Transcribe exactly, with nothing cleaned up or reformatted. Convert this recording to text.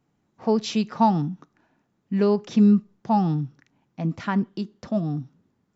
Ho Chee Kong Low Kim Pong and Tan I Tong